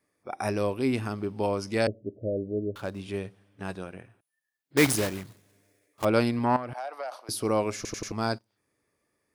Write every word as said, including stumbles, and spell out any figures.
و علاقه‌ای هم به بازگشت به کالبد خدیجه نداره. بگذریم. حالا این مار هر وقت به سراغ شش اومد